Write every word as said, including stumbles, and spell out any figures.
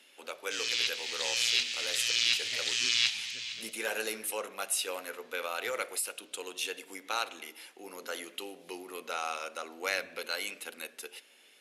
o da quello che vedevo grosso in palestra e cercavo di, di tirare le informazioni e robe varie. Ora questa tuttologia di cui parli, uno da YouTube, uno da, dal web, da internet,